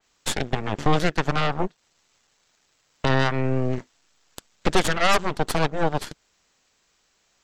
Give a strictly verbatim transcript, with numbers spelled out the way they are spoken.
Ik ben de voorzitter vanavond. Um, het is een avond, dat zal ik nu al wat